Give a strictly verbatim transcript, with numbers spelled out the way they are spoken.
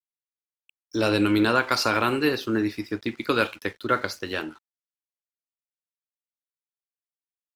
La denominada Casa Grande es un edificio típico de arquitectura castellana.